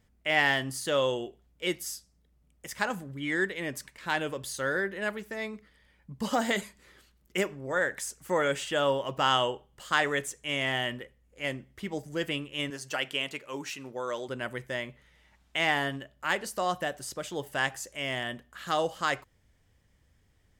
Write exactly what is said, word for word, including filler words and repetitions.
And so it's it's kind of weird and it's kind of absurd and everything, but it works for a show about pirates and and people living in this gigantic ocean world and everything. And I just thought that the special effects and how high